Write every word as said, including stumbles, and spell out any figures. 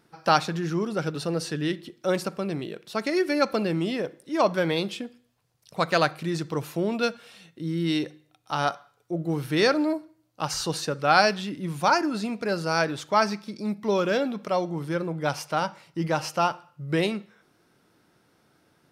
taxa de juros, a redução da Selic, antes da pandemia. Só que aí veio a pandemia e, obviamente, com aquela crise profunda e a, o governo, a sociedade e vários empresários quase que implorando para o governo gastar e gastar bem